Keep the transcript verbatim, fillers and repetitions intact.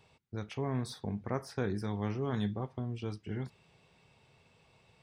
"Zacząłem swą pracę i zauważyłem niebawem, że zbliżający się